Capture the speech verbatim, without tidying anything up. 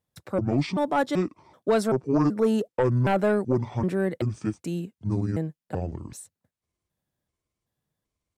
promotional budget was reportedly another one hundred fifty million dollars.